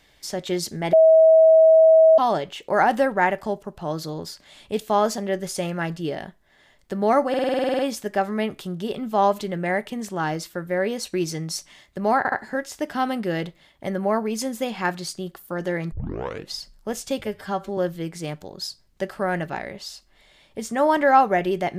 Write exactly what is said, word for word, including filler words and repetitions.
such as medical college or other radical proposals, it falls under the same idea. The more ways the government can get involved in Americans' lives for various reasons, the more it hurts the common good, and the more reasons they have to sneak further into their lives. Let's take a couple of examples. The coronavirus. It's no wonder already that